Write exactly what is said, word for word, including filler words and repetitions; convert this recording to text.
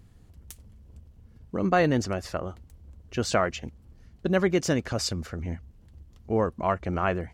Run by an Innsmouth fellow, Joe Sargent, but never gets any custom from here. Or Arkham either.